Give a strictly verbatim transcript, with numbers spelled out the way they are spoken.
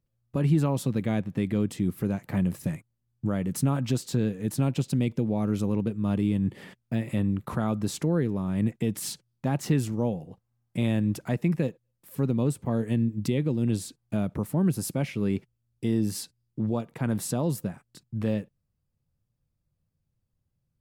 but he's also the guy that they go to for that kind of thing, right? It's not just to it's not just to make the waters a little bit muddy and and crowd the storyline. It's that's his role, and I think that for the most part, and Diego Luna's uh, performance especially is what kind of sells that that